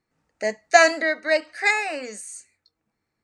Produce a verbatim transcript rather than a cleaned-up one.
The Thunderbreak craze!